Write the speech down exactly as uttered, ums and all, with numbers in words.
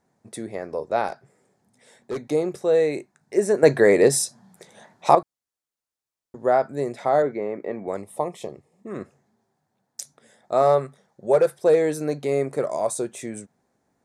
to handle that. The gameplay isn't the greatest. How can you wrap the entire game in one function? Hmm. Um, what if players in the game could also choose